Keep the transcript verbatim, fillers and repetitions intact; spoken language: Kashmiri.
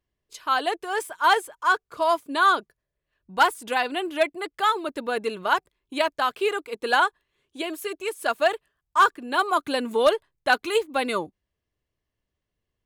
چھالت ٲس از اکھ خوفناک۔ بس ڈرایورن رٔٹ نہٕ کانٛہہ متبٲدل وتھ یا تاخیرک اطلاع، ییٚمہ سۭتۍ یہ سفر اکھ نہ مۄکلن وول تکلیف بنیوو۔